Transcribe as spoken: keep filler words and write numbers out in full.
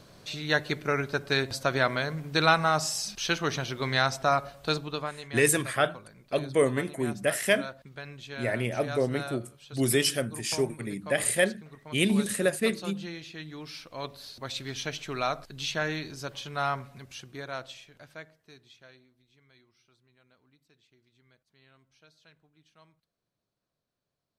Jakie priorytety stawiamy? Dla nas przyszłość naszego miasta to jest budowanie miasta. لازم حد أكبر منكم يتدخل، يعني أكبر منكم بوزيشن في الشغل يتدخل ينهي الخلافات دي. dzieje się już od właściwie sześciu lat. Dzisiaj zaczyna przybierać efekty. Dzisiaj widzimy już zmienione ulice, dzisiaj widzimy zmienioną przestrzeń publiczną.